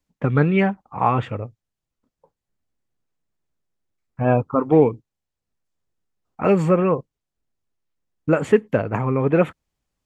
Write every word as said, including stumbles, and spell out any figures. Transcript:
تمانية عشرة. آه كربون. عدد الذرات. لا ستة، ده احنا كنا واخدينها في